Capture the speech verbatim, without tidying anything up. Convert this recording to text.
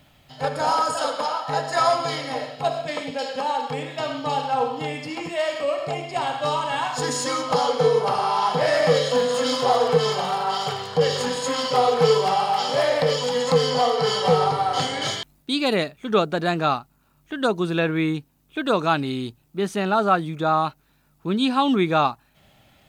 ပြီးခဲ့တဲ့လွှတ်တော်တက်တန်းကလွှတ်တော်ကိုယ်စားလှယ်တွေလွှတ်တော်ကနေပြင်ဆင်လာစာယူတာဝန်ကြီးဟောင်းတွေက